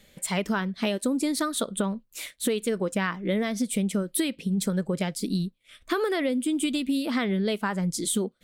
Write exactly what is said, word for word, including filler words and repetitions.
财团还有中间商手中，所以这个国家仍然是全球最贫穷的国家之一。他们的人均 G D P 和人类发展指数